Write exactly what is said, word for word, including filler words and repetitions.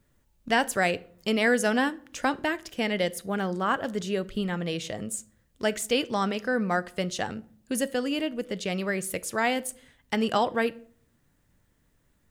That's right. In Arizona, Trump-backed candidates won a lot of the G O P nominations, like state lawmaker Mark Fincham, who's affiliated with the January sixth riots and the alt-right